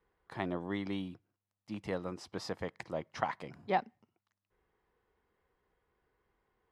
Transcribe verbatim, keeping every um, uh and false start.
kind of really detailed and specific like tracking. Yeah.